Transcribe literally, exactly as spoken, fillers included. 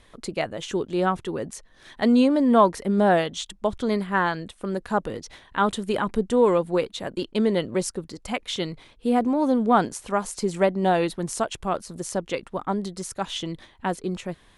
together shortly afterwards, and Newman Noggs emerged, bottle in hand, from the cupboard, out of the upper door of which, at the imminent risk of detection, he had more than once thrust his red nose when such parts of the subject were under discussion as interesting.